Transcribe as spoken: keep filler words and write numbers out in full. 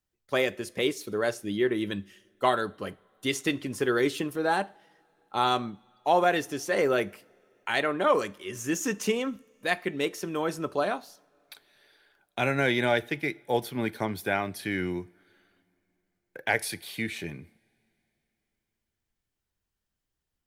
play at this pace for the rest of the year to even garner like distant consideration for that. Um, all that is to say, like, I don't know, like, is this a team that could make some noise in the playoffs? I don't know. You know, I think it ultimately comes down to execution.